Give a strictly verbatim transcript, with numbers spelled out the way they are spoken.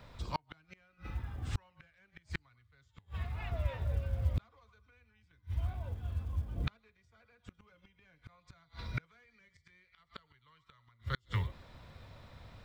of Ghanaians from the N D C manifesto. That was the main reason. And they decided to do a media encounter the very next day after we launched our manifesto.